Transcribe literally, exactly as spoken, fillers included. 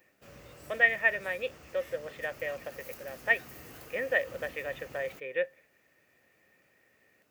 本題に入る前に一つお知らせをさせてください。現在私が主催している